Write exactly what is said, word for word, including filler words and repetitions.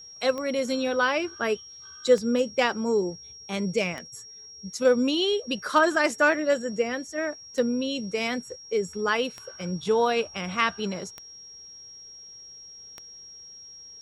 whatever it is in your life, like just make that move and dance. For me, because I started as a dancer, to me, dance is life and joy and happiness.